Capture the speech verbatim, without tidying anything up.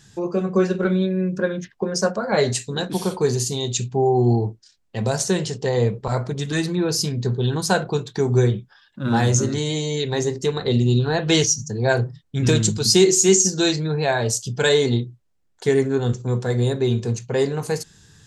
colocando coisa pra mim, para mim, tipo, começar a pagar. E, tipo, não é pouca coisa, assim, é tipo, é bastante até, papo de dois mil, assim, tipo, ele não sabe quanto que eu ganho, mas Aham. ele, mas ele tem uma, ele, ele não é besta, tá ligado? Então, tipo, Uhum. se, se esses dois mil reais, que pra ele, querendo ou não, tipo, meu pai ganha bem, então, tipo, pra ele não faz